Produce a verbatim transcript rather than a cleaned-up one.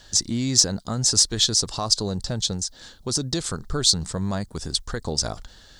His ease and unsuspicious of hostile intentions was a different person from Mike with his prickles out.